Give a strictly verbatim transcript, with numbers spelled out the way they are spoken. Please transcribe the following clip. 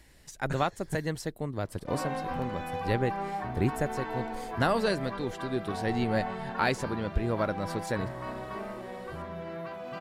A dvadsaťsedem sekúnd, dvadsaťosem sekúnd, dvadsaťdeväť, tridsať sekúnd. Naozaj sme tu v štúdiu, tu sedíme, aj sa budeme prihovárať na sociálnych